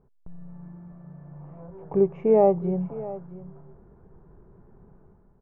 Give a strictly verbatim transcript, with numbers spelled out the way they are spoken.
включи один